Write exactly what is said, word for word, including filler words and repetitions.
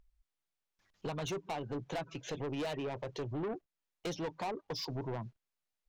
La major part del tràfic ferroviari a Waterloo és local o suburbà.